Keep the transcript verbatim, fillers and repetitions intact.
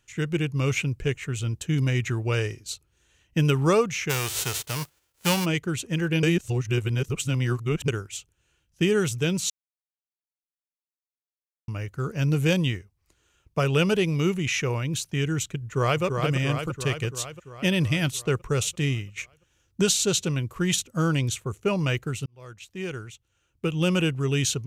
distributed motion pictures in two major ways. In the roadshow system, filmmakers entered into theaters. Theaters then filmmaker and the venue. By limiting movie showings, theaters could drive up drive, demand drive, for drive, tickets drive, drive, and enhance drive, their drive, prestige. Drive, drive. This system increased earnings for filmmakers in large theaters, but limited release of